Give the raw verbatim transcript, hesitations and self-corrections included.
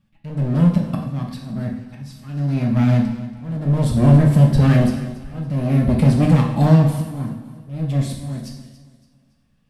And the month of October has finally arrived. One of the most wonderful times of the year because we got all four major sports